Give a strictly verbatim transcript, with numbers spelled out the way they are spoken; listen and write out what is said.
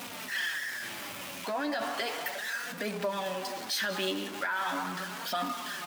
Growing up thick, big boned, chubby, round, plump,